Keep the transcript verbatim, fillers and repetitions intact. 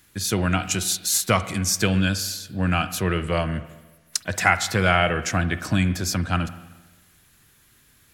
So we're not just stuck in stillness. We're not sort of um, attached to that or trying to cling to some kind of